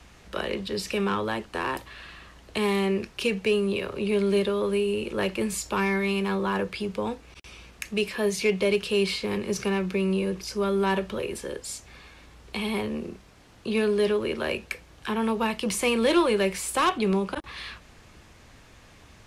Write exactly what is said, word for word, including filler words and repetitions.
but it just came out like that. And keep being you. You're literally like inspiring a lot of people, because your dedication is gonna bring you to a lot of places. And you're literally like, I don't know why I keep saying literally, like stop, Yamilka.